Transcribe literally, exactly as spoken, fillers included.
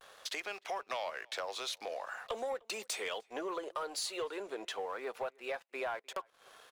Stephen Portnoy tells us more. A more detailed, newly unsealed inventory of what the F B I took